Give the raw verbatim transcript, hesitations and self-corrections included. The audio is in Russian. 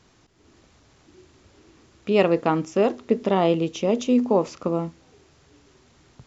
первый концерт петра ильича чайковского